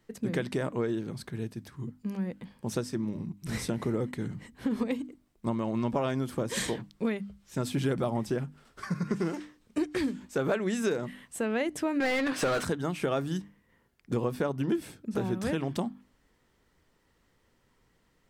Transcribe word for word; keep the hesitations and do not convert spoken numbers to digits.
Le calcaire, ouais, il y avait un squelette et tout. Ouais. Bon, ça, c'est mon ancien coloc. Euh... oui. Non, mais on en parlera une autre fois, c'est bon. Oui. C'est un sujet à part entière. Ça va, Louise ? Ça va et toi, Maëlle ? Ça va très bien, je suis ravi de refaire du M U F. Ça bah, fait ouais. très longtemps.